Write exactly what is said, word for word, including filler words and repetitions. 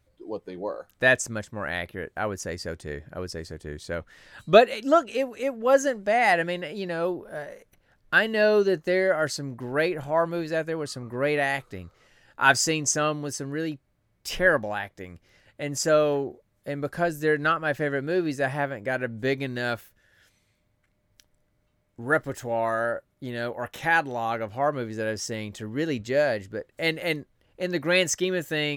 what they were. That's much more accurate. I would say so too. I would say so too. So, but look, it it wasn't bad. I mean, you know, uh, I know that there are some great horror movies out there with some great acting. I've seen some with some really terrible acting. And so, and because they're not my favorite movies, I haven't got a big enough repertoire, you know, or catalog of horror movies that I've seen to really judge. But, and, and in the grand scheme of things,